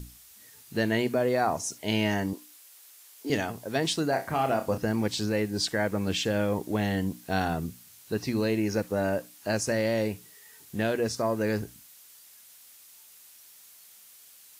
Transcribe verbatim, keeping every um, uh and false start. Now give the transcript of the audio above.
than anybody else. And, you know, eventually that caught up with him, which is they described on the show when um, the two ladies at the S A A noticed all the